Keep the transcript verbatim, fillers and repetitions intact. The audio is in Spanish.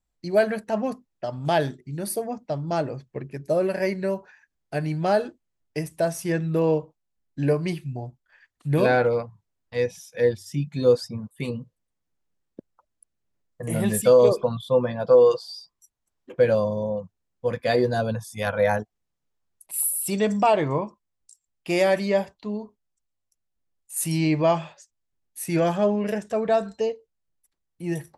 igual no estamos tan mal y no somos tan malos, porque todo el reino animal está haciendo lo mismo, ¿no? Claro, es el ciclo sin fin, en Es el donde todos ciclo, consumen a todos, pero porque hay una necesidad real. sin embargo, ¿qué harías tú si vas, si vas a un restaurante y descubres